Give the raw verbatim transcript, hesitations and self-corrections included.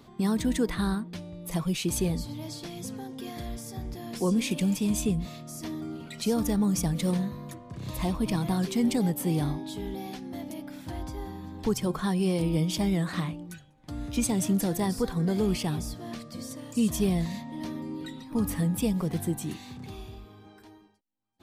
你要捉住它才会实现。我们始终坚信，只有在梦想中才会找到真正的自由。不求跨越人山人海，只想行走在不同的路上，遇见不曾见过的自己。